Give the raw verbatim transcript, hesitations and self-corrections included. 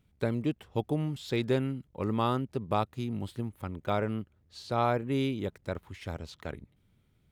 تٔمۍ دِیُت حکم سیدن، عُلماءن تہٕ باقی مسلم فنکارن سارنٕے یک طرفہٕ شہرس کرٕنۍ۔